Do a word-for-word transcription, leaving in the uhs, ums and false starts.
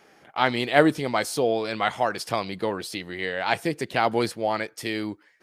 I mean, everything in my soul and my heart is telling me go receiver here. I think the Cowboys want it too.